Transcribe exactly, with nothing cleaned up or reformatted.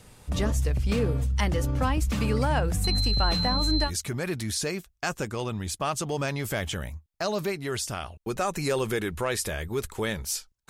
Just a few, and is priced below sixty-five thousand dollars. Is committed to safe, ethical, and responsible manufacturing. Elevate your style without the elevated price tag with Quince.